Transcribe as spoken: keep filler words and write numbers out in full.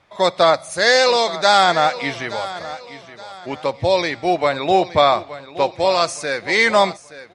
Kota celog dana i života. U Topoli bubanj lupa, Topola se vinom